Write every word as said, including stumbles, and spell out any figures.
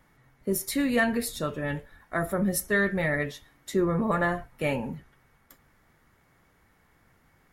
His two youngest children are from his third marriage to Ramona Gagne.